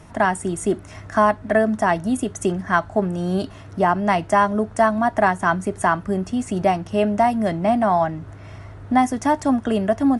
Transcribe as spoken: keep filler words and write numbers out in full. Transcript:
ตราสี่สิบคาดเริ่มจ่ายยี่สิบสิงหาคมนี้ย้ำนายจ้างลูกจ้างมาตราสามสิบสามพื้นที่สีแดงเข้มได้เงินแน่นอนนายสุชาติชมกลิ่นรัฐมน